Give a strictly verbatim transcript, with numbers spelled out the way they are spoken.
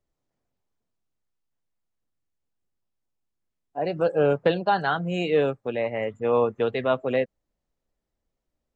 अरे ब, अ, फिल्म का नाम ही अ, फुले है, जो ज्योतिबा फुले।